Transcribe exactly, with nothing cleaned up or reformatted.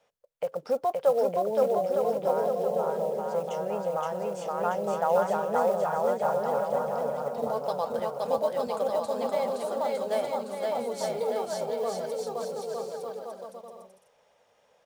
약간 불법적으로 모으는 불법적으로 주인이 많이 많이 나오지 않는 나오지 나오지 않는 맞다 맞다 맞다 맞다 맞다 맞다